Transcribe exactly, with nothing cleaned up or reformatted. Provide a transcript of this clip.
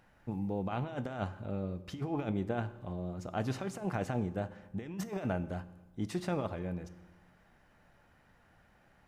뭐 망하다, 어, 비호감이다, 어, 아주 설상가상이다, 냄새가 난다. 이 추천과 관련해서